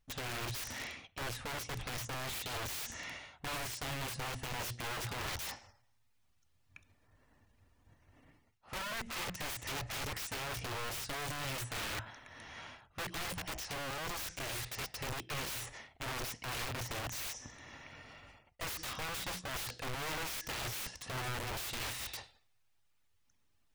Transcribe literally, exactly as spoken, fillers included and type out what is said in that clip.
tours in twenty plus nations, while souls within is being taught. When we practice therapeutic sanity in soothing ether, we offer a tremendous gift to the earth and its inhabitants, as consciousness really starts to move and shift.